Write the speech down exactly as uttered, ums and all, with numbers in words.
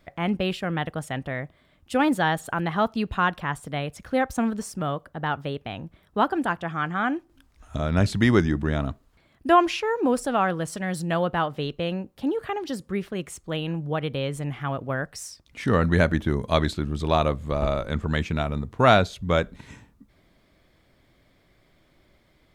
and Bayshore Medical Center, joins us on the Health U podcast today to clear up some of the smoke about vaping. Welcome, Doctor Han Han. Uh, nice to be with you, Brianna. Though I'm sure most of our listeners know about vaping, can you kind of just briefly explain what it is and how it works? Sure, I'd be happy to. Obviously, there was a lot of uh, information out in the press, but